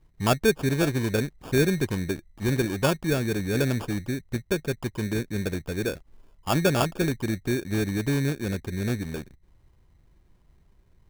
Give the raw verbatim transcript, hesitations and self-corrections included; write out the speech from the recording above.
மற்ற சிறுவர்களுடன் சேர்ந்து கொண்டு எங்கள் உபாத்தியாயரை ஏளனம் செய்து திட்ட கற்றுக்கொண்டேன் என்பதை தவிர அந்த நாட்களை குறித்து வேறு எதுவுமே எனக்கு நினைவில்லை.